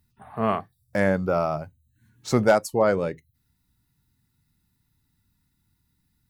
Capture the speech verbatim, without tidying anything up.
Huh. And uh, so that's why, like,